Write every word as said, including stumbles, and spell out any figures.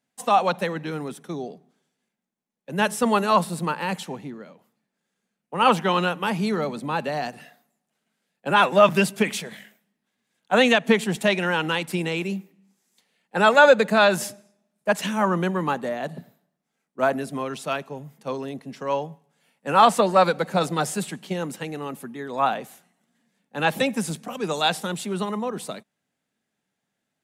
thought what they were doing was cool. And that someone else was my actual hero. When I was growing up, my hero was my dad. And I love this picture. I think that picture is taken around nineteen eighty. And I love it because that's how I remember my dad, riding his motorcycle, totally in control. And I also love it because my sister Kim's hanging on for dear life. And I think this is probably the last time she was on a motorcycle.